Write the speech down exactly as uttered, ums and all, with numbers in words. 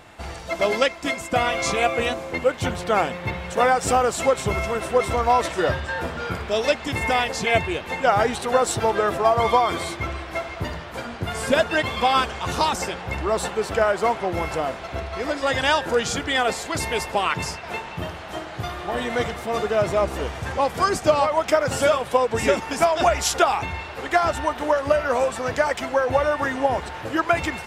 The Liechtenstein champion. Liechtenstein. It's right outside of Switzerland, between Switzerland and Austria. The Liechtenstein champion. Yeah, I used to wrestle over there for Otto Wanz. Cedric von Hassen. Wrestled this guy's uncle one time. He looks like an elf, or he should be on a Swiss Miss box. Why are you making fun of the guy's outfit? Well, first off, what, what kind of xenophobe are you? No, wait, stop. The guys want to wear lederhosen, and the guy can wear whatever he wants. You're making